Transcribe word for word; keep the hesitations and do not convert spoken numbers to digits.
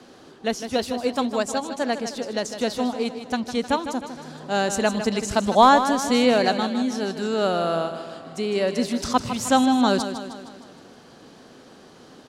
La situation est angoissante, la, question, la situation est inquiétante. Euh, c'est la montée de l'extrême droite, c'est euh, la mainmise de, euh, des, des ultra-puissants. Euh,